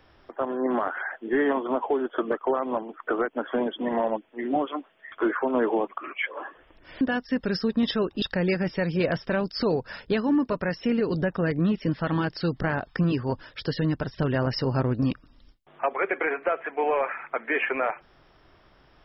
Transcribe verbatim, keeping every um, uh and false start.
Там нема. Де він знаходиться докладно, сказати на сьогоднішній момент не можемо. З телефону його відключено. У прэзентацыі прысутнічаў і калега Сергей Астраўцоў. Яго мы папрасілі удакладніць інфармацыю пра кнігу, што сёння прадстаўлялася ў Гародні. Аб гэтай прэзентацыі было абвешчана